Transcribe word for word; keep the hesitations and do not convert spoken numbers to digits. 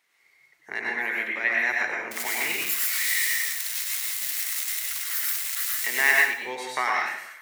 And then we're going to be dividing that by one point eight. And that equals five.